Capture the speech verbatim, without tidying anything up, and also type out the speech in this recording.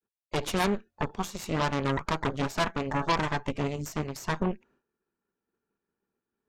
Etxean, oposizioaren aurkako jazarpen gogorragatik egin zen ezagun.